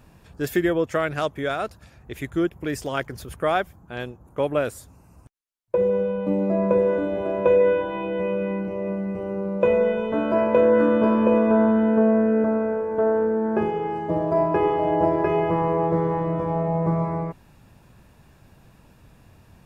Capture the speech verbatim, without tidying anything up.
This video will try and help you out. If you could, please like and subscribe, and God bless.